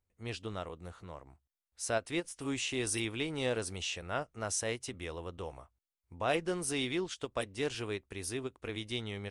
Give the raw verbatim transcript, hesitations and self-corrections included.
международных норм. Соответствующее заявление размещено на сайте Белого дома. Байден заявил, что поддерживает призывы к проведению